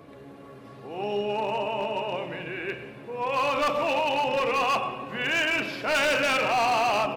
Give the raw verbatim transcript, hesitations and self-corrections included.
Uomini, o natura vi sceglierà